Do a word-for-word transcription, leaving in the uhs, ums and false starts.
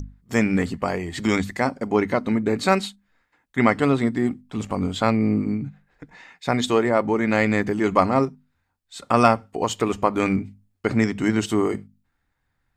δεν έχει πάει συγκλονιστικά. Εμπορικά το Midnight Suns. Κρίμα κιόλας, γιατί τέλος πάντων σαν, σαν ιστορία μπορεί να είναι τελείως μπανάλ, αλλά ως τέλος πάντων παιχνίδι του είδους του